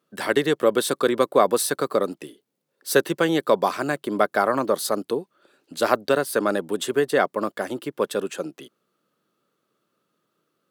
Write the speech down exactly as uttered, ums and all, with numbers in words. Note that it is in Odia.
ଧାଡ଼ିରେ ପ୍ରବେଶ କରିବାକୁ ଆବଶ୍ୟକ କରନ୍ତି, ସେଥିପାଇଁ ଏକ ବାହାନା କିମ୍ବା କାରଣ ଦର୍ଶାନ୍ତୁ ଯାହାଦ୍ୱାରା ସେମାନେ ବୁଝିବେ ଯେ ଆପଣ କାହିଁକି ପଚାରୁଛନ୍ତି ।